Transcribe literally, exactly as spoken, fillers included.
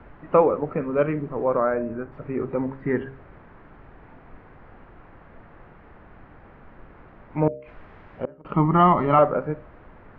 يطور، ممكن المدرب يطوره عادي، لسه في قدامه كتير. ممكن ياخد خبرة يلعب أساسي